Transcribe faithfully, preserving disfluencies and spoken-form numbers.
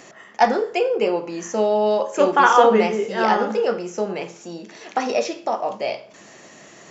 I don't think they will be so it will be so messy I don't think it will be so messy but he actually thought of that